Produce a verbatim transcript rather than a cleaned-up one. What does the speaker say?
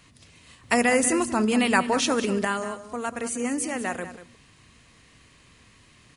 Agradecemos también el apoyo brindado por la Presidencia de la República.